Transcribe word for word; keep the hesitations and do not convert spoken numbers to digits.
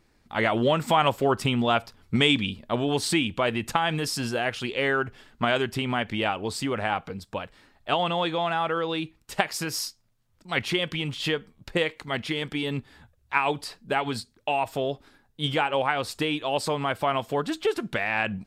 I got one Final Four team left. Maybe. We'll see. By the time this is actually aired, my other team might be out. We'll see what happens. But Illinois going out early. Texas, my championship pick, my champion out. That was awful. You got Ohio State also in my Final Four. Just, just a bad